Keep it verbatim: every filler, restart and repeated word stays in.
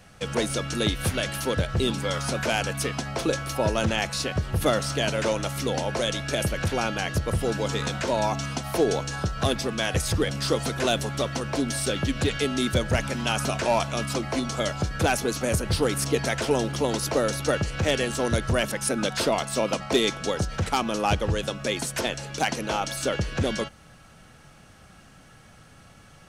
Razor blade fleck for the inverse of additive. Clip fall in action. First scattered on the floor, already past the climax before we're hitting bar four. Undramatic script, trophic level, the producer. You didn't even recognize the art until you heard plasmas, bands, and traits. Get that clone, clone, spur, spurt. Headings on the graphics and the charts are the big words. Common logarithm base ten, packing absurd number.